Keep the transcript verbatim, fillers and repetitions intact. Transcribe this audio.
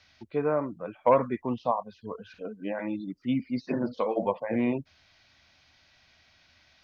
وكده الحوار بيكون صعب، سو- س- يعني في في سنة صعوبة، فاهمني؟